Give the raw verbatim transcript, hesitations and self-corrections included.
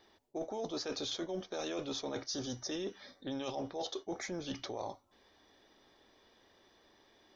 Au cours de cette seconde période de son activité, il ne remporte aucune victoire.